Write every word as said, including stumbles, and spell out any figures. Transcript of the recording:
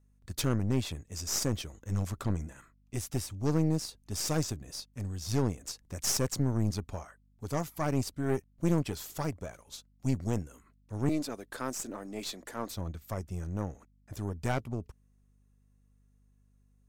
Determination is essential in overcoming them. It's this willingness, decisiveness, and resilience that sets Marines apart. With our fighting spirit, we don't just fight battles, we win them. Marines are the constant our nation counts on to fight the unknown, and through adaptable